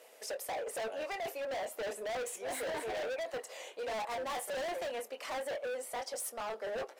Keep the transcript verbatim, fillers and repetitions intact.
site. So even if you miss, there's no excuses. You know, you get the, you know, and that's the other thing is because it is such a small group,